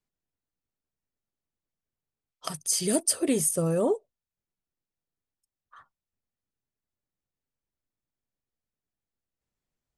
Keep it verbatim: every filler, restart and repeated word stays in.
아, 지하철이 있어요?